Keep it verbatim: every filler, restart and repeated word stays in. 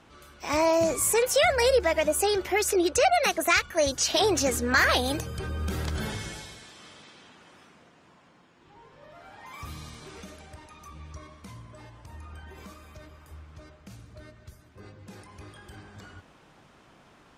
Uh, since you and Ladybug are the same person, he didn't exactly change his mind.